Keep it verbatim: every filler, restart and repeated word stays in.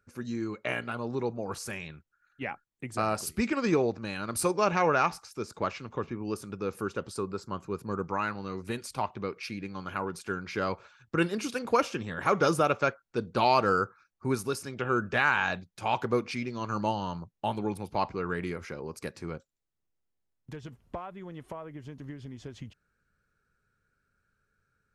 for you, and I'm a little more sane. Yeah, exactly. Uh, speaking of the old man, I'm so glad Howard asks this question. Of course, people who listened to the first episode this month with Murder Brian will know Vince talked about cheating on the Howard Stern show. But an interesting question here. How does that affect the daughter who is listening to her dad talk about cheating on her mom on the world's most popular radio show? Let's get to it. Does it bother you when your father gives interviews and he says he